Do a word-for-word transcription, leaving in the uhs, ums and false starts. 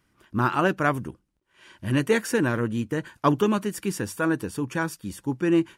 Má ale pravdu. Hned jak se narodíte, automaticky se stanete součástí skupiny